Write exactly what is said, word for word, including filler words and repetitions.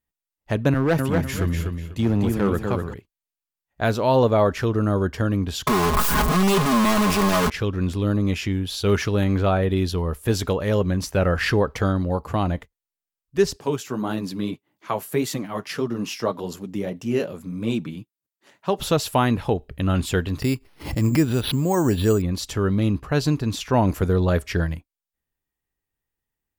had been a refuge for me dealing with her recovery. As all of our children are returning to school, we may be managing our children's learning issues, social anxieties, or physical ailments that are short-term or chronic. This post reminds me how facing our children's struggles with the idea of maybe helps us find hope in uncertainty and gives us more resilience to remain present and strong for their life journey.